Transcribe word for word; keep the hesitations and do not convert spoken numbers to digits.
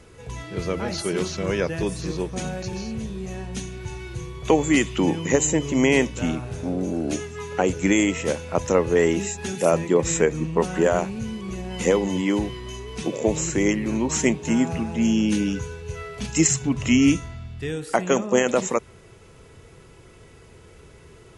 Deus abençoe ao Senhor e a todos os ouvintes. Tom Vitor, recentemente o, a igreja, através da Diocese de Propriá, reuniu o conselho no sentido de discutir a campanha da fraternidade.